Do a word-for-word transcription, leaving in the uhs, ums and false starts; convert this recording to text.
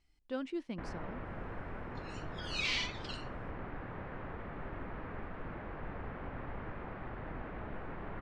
Don't you think so?